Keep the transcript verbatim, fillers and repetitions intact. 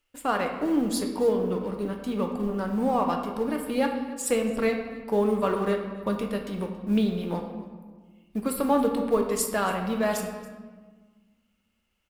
fare un secondo ordinativo con una nuova tipografia, sempre con un valore quantitativo minimo. In questo modo tu puoi testare diverse